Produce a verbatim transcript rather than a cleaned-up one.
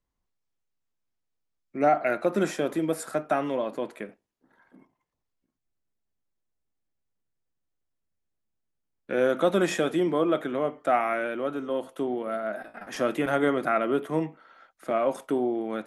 لا، آه، قاتل الشياطين بس خدت عنه لقطات كده. آه، قاتل الشياطين بقول لك اللي هو بتاع الواد اللي هو اخته، آه، شياطين هجمت على بيتهم، فاخته